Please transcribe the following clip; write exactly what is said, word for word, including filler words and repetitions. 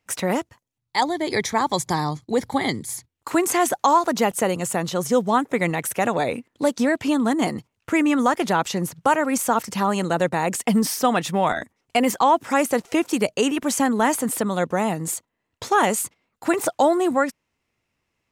Trip? Elevate your travel style with Quince. Quince has all the jet-setting essentials you'll want for your next getaway, like European linen, premium luggage options, buttery soft Italian leather bags, and so much more. And is all priced at fifty to eighty percent less than similar brands. Plus, Quince only works